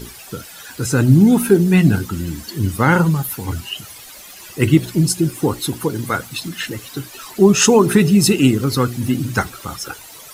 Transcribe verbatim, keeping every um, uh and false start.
dass er nur für Männer glüht, in warmer Freundschaft. Er gibt uns den Vorzug vor dem weiblichen Geschlechte, und schon für diese Ehre sollten wir ihm dankbar sein.